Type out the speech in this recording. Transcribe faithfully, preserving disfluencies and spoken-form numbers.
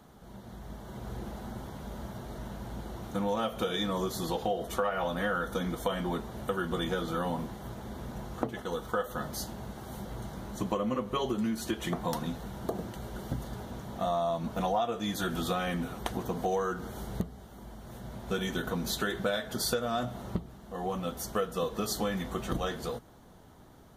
And we'll have to, you know, this is a whole trial and error thing to find what everybody has their own particular preference. So, but I'm going to build a new stitching pony. Um, and a lot of these are designed with a board that either comes straight back to sit on, or one that spreads out this way and you put your legs out.